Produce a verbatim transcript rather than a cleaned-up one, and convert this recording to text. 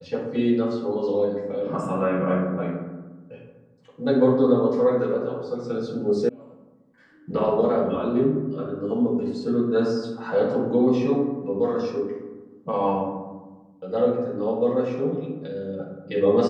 شاف فيه نَفْسه وهو صغير، فاهم؟ حصل أيوه، أيوه، أيوه. عندك برضه أنا باتفرّج دلوقتي على مسلسل اسمه س ده عبارة يا معلم عن إن هم بيفصلوا الناس في حياتهم جوّه الشغل ببرّه الشغل، آه. لدرجة إن هو برّه الشغل آآ يبقى مثلًا